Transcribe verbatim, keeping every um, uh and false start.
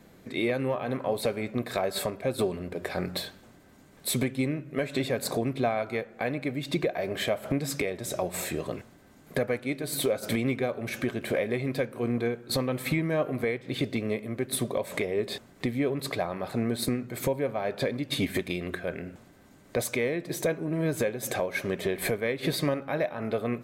eher nur einem auserwählten Kreis von Personen bekannt. Zu Beginn möchte ich als Grundlage einige wichtige Eigenschaften des Geldes aufführen. Dabei geht es zuerst weniger um spirituelle Hintergründe, sondern vielmehr um weltliche Dinge in Bezug auf Geld, die wir uns klar machen müssen, bevor wir weiter in die Tiefe gehen können. Das Geld ist ein universelles Tauschmittel, für welches man alle anderen